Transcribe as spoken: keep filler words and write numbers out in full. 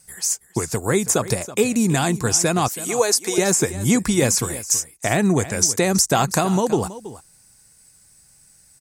with rates up to eighty-nine percent off U S P S and U P S rates. And with the Stamps dot com mobile app.